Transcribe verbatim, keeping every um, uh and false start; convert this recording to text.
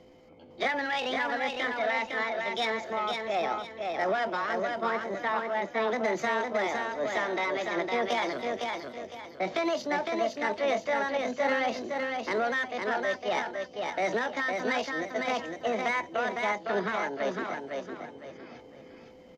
Gentlemen waiting over this country last night was again small scale. There were bombs at points in southwest England and South Wales, with some damage and a few casualties. The finished note for this country is still under consideration and will not be published yet. There's no confirmation that the text is that broadcast from Holland recently.